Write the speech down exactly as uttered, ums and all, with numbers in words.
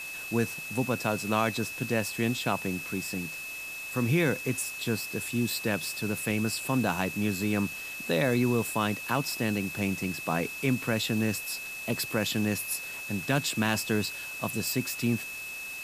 with Wuppertal's largest pedestrian shopping precinct. From here, it's just a few steps to the famous Von der Heydt Museum. There you will find outstanding paintings by Impressionists, Expressionists, and Dutch masters of the sixteenth